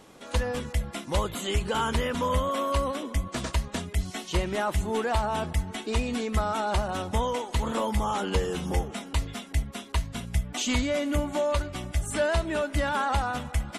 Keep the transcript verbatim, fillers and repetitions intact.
Mo țigane, mo, ce mi-a furat inima. Mo romale, mo, și ei nu vor să-mi o dea.